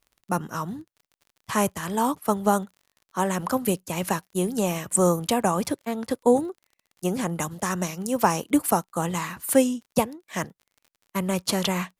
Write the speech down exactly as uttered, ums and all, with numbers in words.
bầm ổng, thay tả lót vân vân. Họ làm công việc chạy vặt giữ nhà, vườn, trao đổi thức ăn, thức uống. Những hành động tà mạn như vậy Đức Phật gọi là phi chánh hạnh, Anachara.